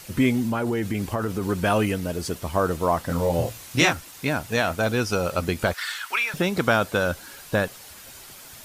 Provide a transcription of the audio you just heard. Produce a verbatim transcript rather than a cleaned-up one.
being my way of being part of the rebellion that is at the heart of rock and roll. Yeah, yeah, yeah. That is a, a big fact. What do you think about the that